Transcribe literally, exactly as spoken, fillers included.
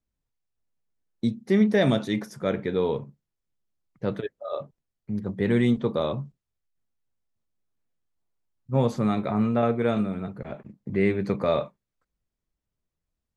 行ってみたい街いくつかあるけど、例えば、なんかベルリンとかの、そのなんかアンダーグラウンドのなんかレイブとか